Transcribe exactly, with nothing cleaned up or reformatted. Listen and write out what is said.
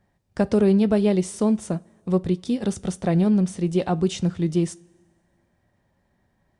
которые не боялись солнца, вопреки распространенным среди обычных людей.